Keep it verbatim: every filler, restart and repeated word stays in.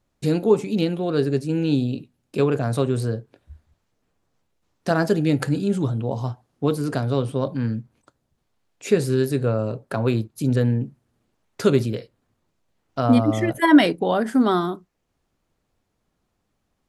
前过去一年多的这个经历给我的感受就是，当然这里面肯定因素很多哈，我只是感受说，嗯，确实这个岗位竞争特别激烈。您是呃，在美国是吗？